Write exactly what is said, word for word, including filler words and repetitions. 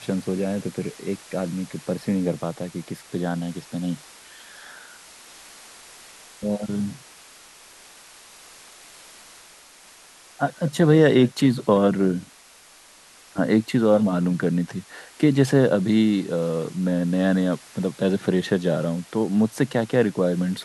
Options हो जाए तो फिर एक आदमी के परस्यू नहीं कर पाता कि किस पे जाना है किस पे नहीं। और अ- अच्छा भैया एक चीज़ और, हाँ एक चीज़ और मालूम करनी थी कि जैसे अभी अ, मैं नया नया मतलब एज ए फ्रेशर जा रहा हूँ तो मुझसे क्या क्या रिक्वायरमेंट्स